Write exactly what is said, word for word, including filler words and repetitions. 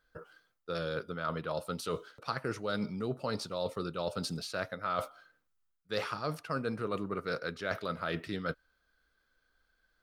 the, the Miami Dolphins. So Packers win, no points at all for the Dolphins in the second half. They have turned into a little bit of a, a Jekyll and Hyde team.